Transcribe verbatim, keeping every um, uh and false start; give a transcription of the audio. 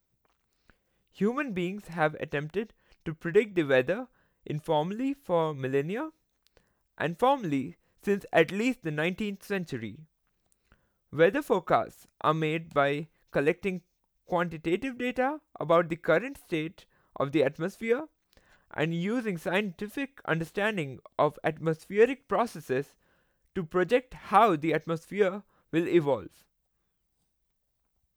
Human beings have attempted to predict the weather informally for millennia, and formally since at least the nineteenth century. Weather forecasts are made by collecting quantitative data about the current state of the atmosphere and using scientific understanding of atmospheric processes to project how the atmosphere will evolve.